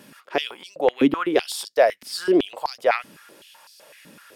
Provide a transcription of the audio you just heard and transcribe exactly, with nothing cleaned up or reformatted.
还有英国维多利亚时代知名画家